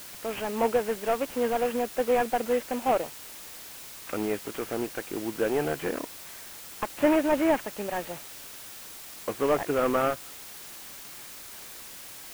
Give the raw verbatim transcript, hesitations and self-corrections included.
To, że mogę wyzdrowieć niezależnie od tego, jak bardzo jestem chory. To nie jest to czasami takie łudzenie nadzieją? A czym jest nadzieja w takim razie? Osoba, która ma